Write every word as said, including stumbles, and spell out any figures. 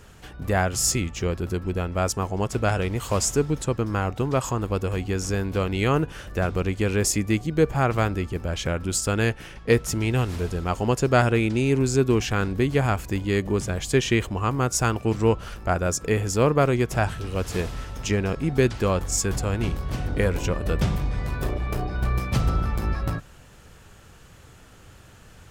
درسی جا داده بودند و از مقامات بحرینی خواسته بود تا به مردم و خانواده‌های زندانیان درباره رسیدگی به پرونده بشردوستانه اطمینان بده. مقامات بحرینی روز دوشنبه هفته گذشته شیخ محمد سنقور رو بعد از احضار برای تحقیقات جنایی به دادستانی ارجاع دادند.